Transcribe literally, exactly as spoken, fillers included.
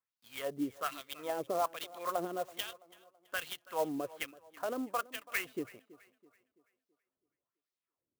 यदि सः विन्यासः परिपूर्णः न स्यात् तर्हि त्वं मह्यं धनं प्रत्यर्पयिष्यसि।